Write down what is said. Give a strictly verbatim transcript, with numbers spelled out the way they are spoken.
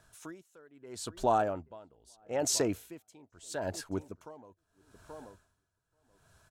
Free thirty-day supply on bundles and save fifteen percent with the promo.